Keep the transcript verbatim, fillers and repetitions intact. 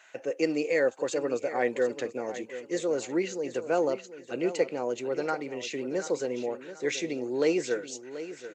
At the, in the air, of course, everyone knows the Iron Dome technology. Israel has recently developed a new technology where they're not even shooting missiles anymore. They're shooting lasers.